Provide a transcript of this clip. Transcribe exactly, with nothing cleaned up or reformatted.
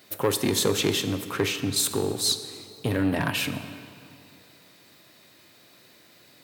Of course, the Association of Christian Schools International.